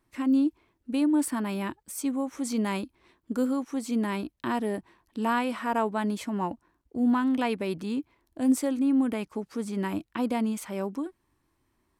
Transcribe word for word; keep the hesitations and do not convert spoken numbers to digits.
बबेखानि, बे मोसानाया शिब फुजिनाय, गोहो फुजिनाय आरो लाई हारावबानि समाव उमां लाईबायदि ओनसोलनि मोदाइखौ फुजिनाय आयदानि सायावबो।